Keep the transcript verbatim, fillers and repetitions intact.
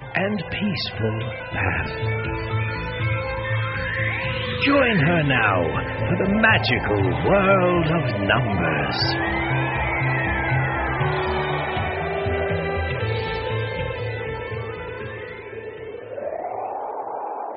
and peaceful path. Join her now for the magical world of numbers.